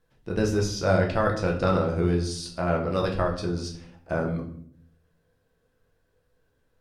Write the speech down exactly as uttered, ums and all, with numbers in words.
that there's this uh, character, Dana, who is um, another character's um,